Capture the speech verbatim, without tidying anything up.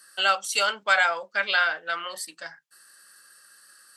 la opción para buscar la, la música.